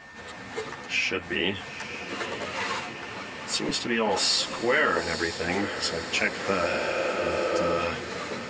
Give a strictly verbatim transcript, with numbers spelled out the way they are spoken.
Should be. Seems to be all square and everything, so I've checked the, the